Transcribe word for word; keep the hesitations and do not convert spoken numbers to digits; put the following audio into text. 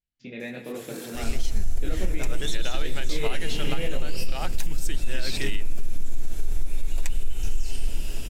Innerhalb todos los seres humanos. Yo lo que aber das, ja, da habe ich meinen Schwager schon lange danach gefragt, muss ich ja, okay.